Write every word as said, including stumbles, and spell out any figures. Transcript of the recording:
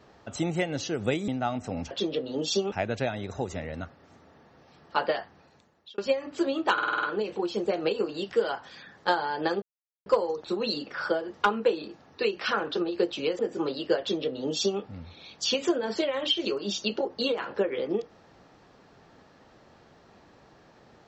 今天呢是唯一民党总裁政治明星排的这样一个候选人呢。好的，首先自民党内部现在没有一个呃能够足以和安倍对抗这么一个角色，这么一个政治明星。嗯。其次呢，虽然是有一一部一两个人。